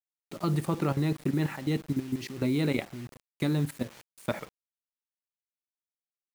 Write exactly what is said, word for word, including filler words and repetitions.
تقضي فترة هناك في المنحة ديت مش قليلة، يعني بتتكلم في في